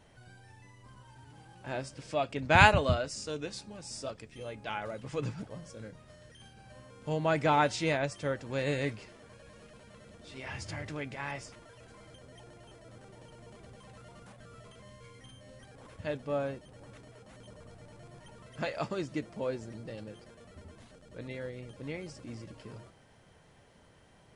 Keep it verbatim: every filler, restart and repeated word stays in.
has to fucking battle us, so this must suck if you, like, die right before the Pokemon Center. Oh my god, she has Turtwig. She has Turtwig, guys. Headbutt. I always get poisoned, damn it. Baneri. Baneri's easy to kill.